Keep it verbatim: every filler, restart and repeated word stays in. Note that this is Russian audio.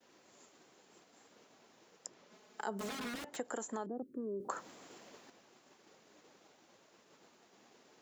обзор матча Краснодар Паук.